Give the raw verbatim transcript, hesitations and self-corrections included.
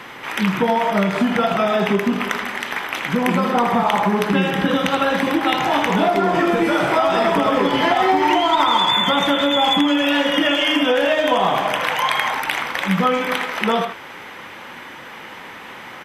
Ils font un super travail sur tout. Je vous entends pas applaudir. C'est un travail sur toute la France. C'est ça. Ils passent un peu partout les séries de moi. Ils veulent leur